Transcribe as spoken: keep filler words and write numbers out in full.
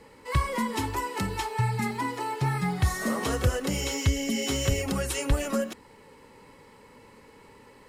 Ramadhani mwezi mwema.